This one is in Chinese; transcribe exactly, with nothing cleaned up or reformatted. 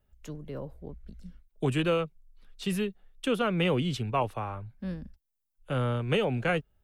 主流货币？我觉得其实就算没有疫情爆发，嗯呃，没有我们刚才